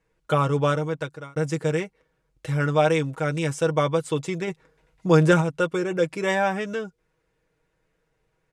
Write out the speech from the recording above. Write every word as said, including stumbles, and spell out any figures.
कारोबार में तक़रार जे करे थियण वारे इम्कानी असर बाबति सोचींदे मुंहिंजा हथ पेर ॾकी रहिया आहिनि।